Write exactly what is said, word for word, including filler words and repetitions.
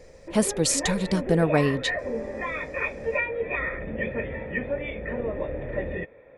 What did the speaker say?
Hesper started up in a rage.